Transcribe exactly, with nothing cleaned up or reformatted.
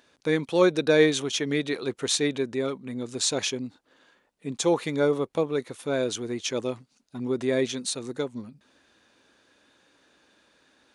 They employed the days which immediately preceded the opening of the session in talking over public affairs with each other and with the agents of the government.